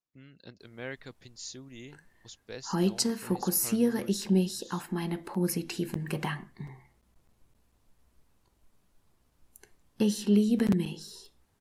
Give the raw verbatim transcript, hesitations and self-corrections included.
Heute fokussiere ich mich auf meine positiven Gedanken. Ich liebe mich